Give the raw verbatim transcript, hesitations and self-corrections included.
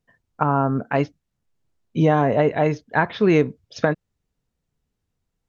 Um, I yeah, I, I actually spent